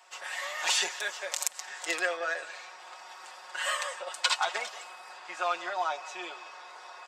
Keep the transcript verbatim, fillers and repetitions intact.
You know what? I think he's on your line too.